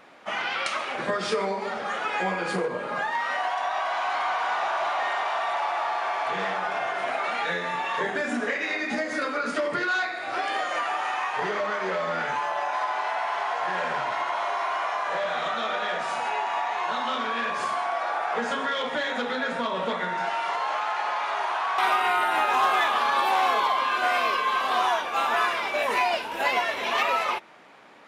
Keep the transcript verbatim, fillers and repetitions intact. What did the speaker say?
First show on the tour. Yeah. And if this is any indication of what it's gonna be like, we already alright. Yeah. Yeah, I'm loving this. I'm loving this. There's some real fans up in this motherfucker.